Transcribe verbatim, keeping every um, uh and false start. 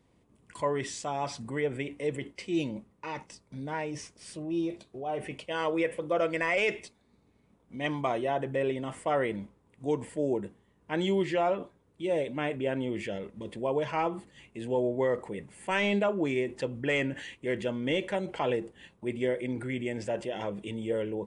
curry sauce, gravy, everything. Hot, nice, sweet. Wifey can't wait for go down in a it. Remember, you have the belly in a foreign. Good food. Unusual, yeah, it might be unusual. But what we have is what we work with. Find a way to blend your Jamaican palate with your ingredients that you have in your local